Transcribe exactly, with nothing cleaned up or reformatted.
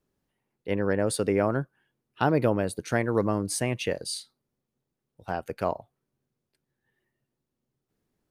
Danny Reynoso, the owner. Jaime Gomez, the trainer. Ramon Sanchez will have the call.